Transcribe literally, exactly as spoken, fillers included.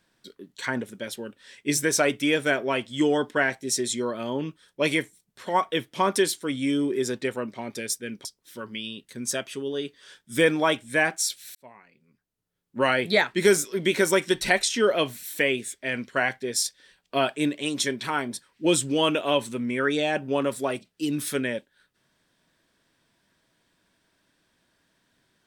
kind of the best word, is this idea that, like, your practice is your own. Like, if if Pontus for you is a different Pontus than for me conceptually, then, like, that's fine, right? Yeah. Because, because like, the texture of faith and practice uh, in ancient times was one of the myriad, one of, like, infinite